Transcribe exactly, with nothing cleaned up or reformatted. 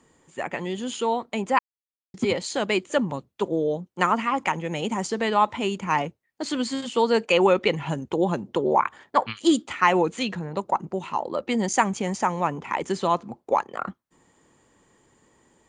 啊，感觉就是说，哎，在世界设备这么多，然后他感觉每一台设备都要配一台，那是不是说这个给我变很多很多啊？那一台我自己可能都管不好了，变成上千上万台，这时候要怎么管啊？